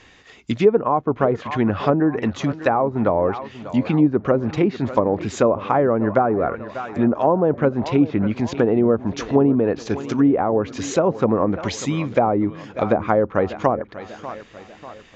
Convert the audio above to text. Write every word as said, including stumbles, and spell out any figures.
If you have an offer price between one hundred dollars and two thousand dollars, you can use a presentation funnel to sell it higher on your value ladder. In an online presentation, you can spend anywhere from twenty minutes to three hours to sell someone on the perceived value of that higher priced product.